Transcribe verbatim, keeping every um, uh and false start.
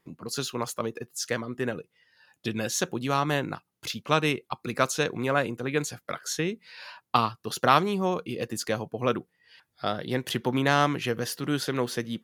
procesu nastavit etické mantinely. Dnes se podíváme na příklady aplikace umělé inteligence v praxi, a to z právního i etického pohledu. Jen připomínám, že ve studiu se mnou sedí